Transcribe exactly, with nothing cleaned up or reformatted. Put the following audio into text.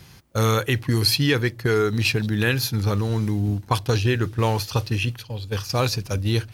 Euh, et puis aussi, avec euh, Michel Mullens, nous allons nous partager le plan stratégique transversal, c'est-à-dire